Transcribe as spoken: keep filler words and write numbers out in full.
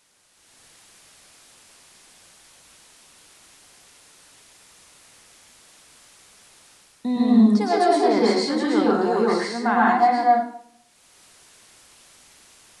嗯，这个确实也是，就是有得有失嘛，但是